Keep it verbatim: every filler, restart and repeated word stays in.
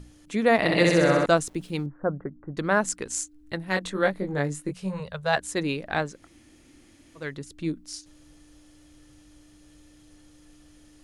Judah and Israel thus became subject to Damascus, and had to recognize the king of that city as other disputes.